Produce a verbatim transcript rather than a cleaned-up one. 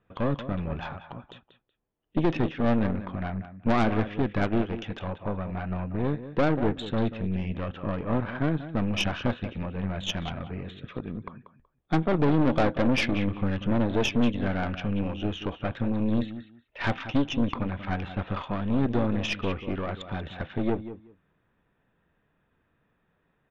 ملحقات و ملحقات. دیگه تکرار نمی کنم. معرفی دقیق کتاب ها و منابع در وبسایت میل دات آی آر هست و مشخصه که ما داریم از چه منابعی استفاده می کنیم. اول با این مقدمه شروع میکنه که من ازش میگذرم چون موضوع صحبتمون نیست. تفکیک میکنه فلسفه خوانی دانشگاهی رو از فلسفه